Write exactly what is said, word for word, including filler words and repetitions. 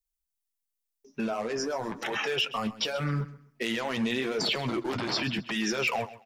La réserve protège un kham ayant une élévation de au-dessus du paysage environnant.